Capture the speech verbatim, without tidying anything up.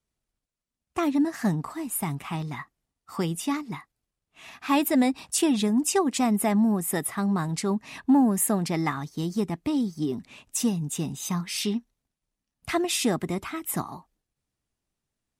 大人们很快散开了，回家了。孩子们却仍旧站在暮色苍茫中，目送着老爷爷的背影渐渐消失。他们舍不得他走。